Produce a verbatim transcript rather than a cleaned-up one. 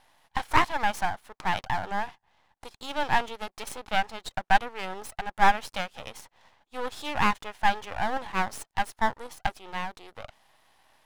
I flatter myself, replied Elinor, that even under the disadvantage of better rooms and a broader staircase, you will hereafter find your own house as faultless as you now do there.